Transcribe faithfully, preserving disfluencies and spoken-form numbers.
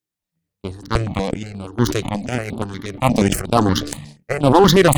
tanto y nos gusta y, con, con el que tanto disfrutamos. Eh, nos vamos a ir a